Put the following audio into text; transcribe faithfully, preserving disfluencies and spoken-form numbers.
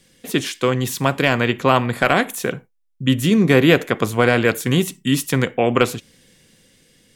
что, несмотря на рекламный характер, бидинго редко позволяли оценить истинный образ.